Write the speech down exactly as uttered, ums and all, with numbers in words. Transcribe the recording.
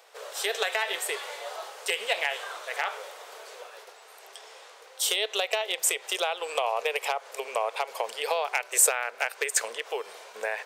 เคสไลกา เอ็ม สิบ เจ๋งยังไงนะครับเคสไลกา เอ็ม สิบ ที่ร้านลุงหนอเนี่ยนะครับลุงหนอทำของยี่ห้ออาร์ติซานอาร์ติสของญี่ปุ่นนะ